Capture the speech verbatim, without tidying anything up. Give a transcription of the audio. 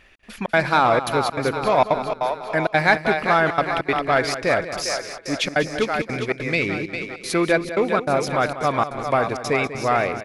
My house was on the top, and I had to climb up to it by steps, which I took in with me, so that no one else might come up by the same way.